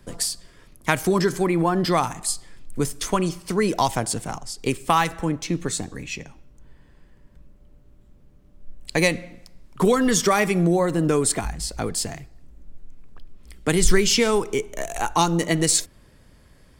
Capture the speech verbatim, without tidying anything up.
had four hundred forty-one drives with twenty-three offensive fouls, a five point two percent ratio. Again, Gordon is driving more than those guys, I would say. But his ratio on and this